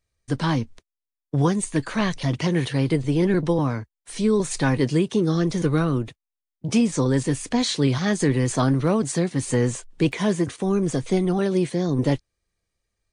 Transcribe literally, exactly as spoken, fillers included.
The pipe. Once the crack had penetrated the inner bore, fuel started leaking onto the road. Diesel is especially hazardous on road surfaces because it forms a thin oily film that